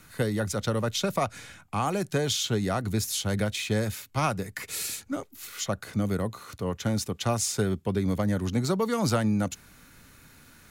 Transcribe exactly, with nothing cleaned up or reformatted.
jak zaczarować szefa, ale też jak wystrzegać się wpadek. No, wszak nowy rok to często czas podejmowania różnych zobowiązań, na przykład